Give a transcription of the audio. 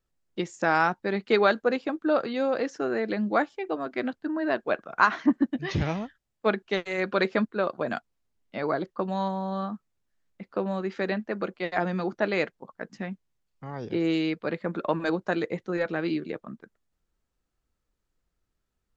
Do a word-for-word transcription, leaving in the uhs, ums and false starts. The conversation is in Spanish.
Quizás, pero es que igual, por ejemplo, yo eso de lenguaje como que no estoy muy de acuerdo. Ah, ¿Ya? porque, por ejemplo, bueno, igual es como, es como diferente porque a mí me gusta leer, pues, ¿cachai? Ah, ya. Y, por ejemplo, o me gusta le- estudiar la Biblia, ponte tú.